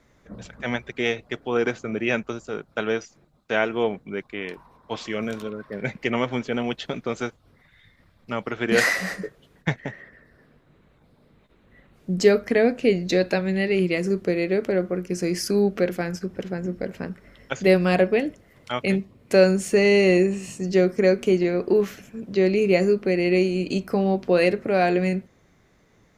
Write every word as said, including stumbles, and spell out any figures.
exactamente qué, qué poderes tendría, entonces eh, tal vez sea algo de que pociones, ¿verdad? Que, que no me funciona mucho, entonces no, preferiría... Yo creo que yo también elegiría superhéroe, pero porque soy súper fan, súper fan, súper fan Así. de Marvel. Ah, ok. Entonces, yo creo que yo, uff, yo elegiría superhéroe y, y como poder probablemente